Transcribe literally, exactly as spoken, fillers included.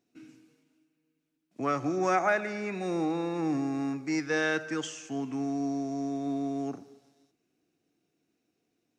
وهو عليم بذات الصدور.